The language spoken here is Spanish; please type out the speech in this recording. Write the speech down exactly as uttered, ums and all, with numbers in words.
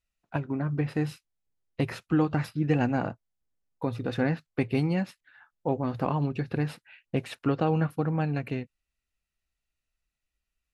algunas veces explota así de la nada, con situaciones pequeñas o cuando está bajo mucho estrés, explota de una forma en la que